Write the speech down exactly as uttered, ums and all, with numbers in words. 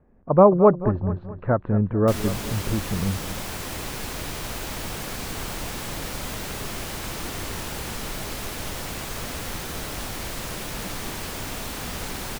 About what business? The captain interrupted impatiently.